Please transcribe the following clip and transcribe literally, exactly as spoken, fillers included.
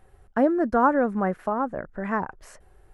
I am the daughter of my father, perhaps,